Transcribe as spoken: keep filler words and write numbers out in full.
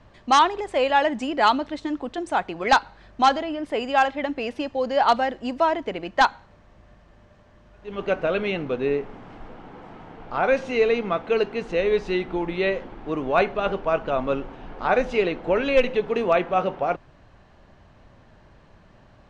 மாநில செயலாளர் ஜி ராமகிருஷ்ணன் குற்றம் சாட்டியுள்ளார். மதுரையில் செய்தியாளர்களிடம் பேசிய போது அவர் இவ்வாறு தெரிவித்தார். அதிமுக தலைமை என்பது அரசியலை மக்களுக்கு சேவை செய்யக்கூடிய ஒரு வாய்ப்பாக பார்க்காமல் அரசியலை கொள்ளையடிக்கக்கூடிய வாய்ப்பாக பார்க்க